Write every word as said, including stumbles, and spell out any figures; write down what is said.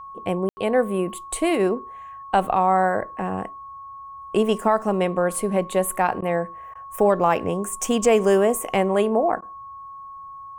And we interviewed two of our uh, E V Car Club members who had just gotten their Ford Lightnings, T J Lewis and Lee Moore.